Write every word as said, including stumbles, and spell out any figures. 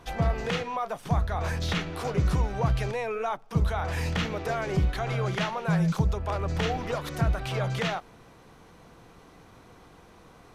マダファカしっくりくるわけねえラップか未だに怒りはやまない言葉の暴力叩き上げ